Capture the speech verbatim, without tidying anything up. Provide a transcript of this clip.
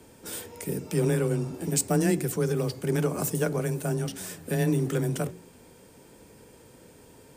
que pionero en, en España y que fue de los primeros, hace ya cuarenta años, en implementar